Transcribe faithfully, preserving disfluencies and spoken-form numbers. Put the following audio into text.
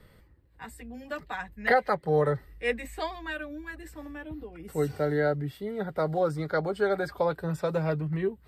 a segunda parte, né? Catapora. Edição número um, edição número dois. Foi, tá ali a bichinha, já tá boazinha. Acabou de chegar da escola cansada, já dormiu.